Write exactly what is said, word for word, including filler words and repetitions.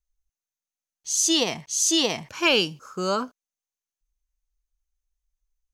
谢谢配合。